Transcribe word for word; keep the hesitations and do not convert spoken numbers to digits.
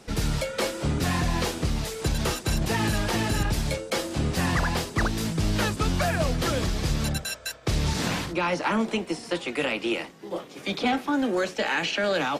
Guys, I don't think this is such a good idea. Look, if you can't find the words to ask Charlotte out,